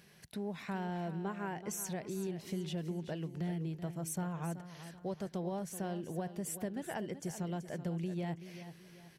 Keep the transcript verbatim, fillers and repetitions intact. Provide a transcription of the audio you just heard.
مفتوحة مع إسرائيل في الجنوب اللبناني تتصاعد وتتواصل وتستمر الاتصالات الدولية